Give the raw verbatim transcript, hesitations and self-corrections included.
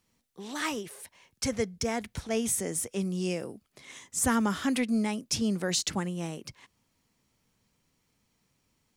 life to the dead places in you. Psalm one nineteen, verse twenty-eight.